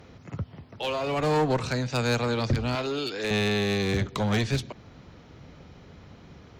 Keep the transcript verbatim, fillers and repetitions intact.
Hola Álvaro, Borja Inza de Radio Nacional. Eh, como dices,